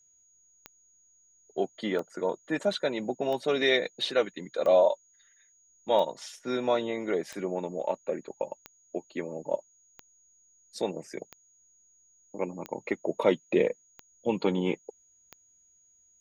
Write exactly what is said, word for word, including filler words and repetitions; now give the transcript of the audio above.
大きいやつが。で、確かに僕もそれで調べてみたら、まあ、数万円ぐらいするものもあったりとか、大きいものが。そうなんですよ。だからなんか結構貝って、本当に